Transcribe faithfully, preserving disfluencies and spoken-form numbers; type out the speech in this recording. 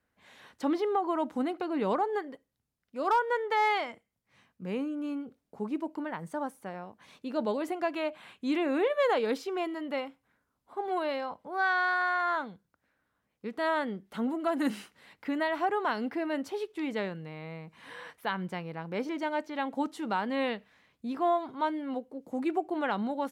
점심 먹으러 보냉백을 열었는데 열었는데 메인인 고기볶음을 안 싸왔어요. 이거 먹을 생각에 일을 얼마나 열심히 했는데 허무해요. 우왕! 일단 당분간은 그날 하루만큼은 채식주의자였네. 쌈장이랑 매실장아찌랑 고추, 마늘 이것만 먹고 고기볶음을 안 먹었어.